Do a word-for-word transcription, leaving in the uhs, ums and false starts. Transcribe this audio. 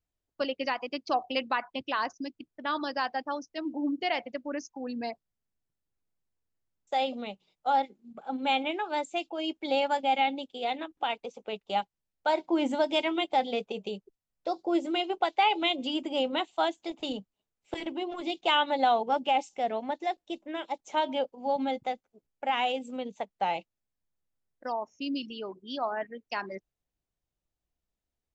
को लेके जाते थे चॉकलेट बांटने क्लास में, कितना मजा आता था, उससे हम घूमते रहते थे पूरे स्कूल में। सही में। और ब- मैंने ना वैसे कोई प्ले वगैरह नहीं किया ना पार्टिसिपेट किया, पर क्विज वगैरह मैं कर लेती थी। तो क्विज में भी पता है मैं जीत गई, मैं फर्स्ट थी। फिर भी मुझे क्या मिला होगा गैस करो, मतलब कितना अच्छा गिव- वो मिलता, प्राइज मिल सकता है। ट्रॉफी मिली होगी और क्या मिल।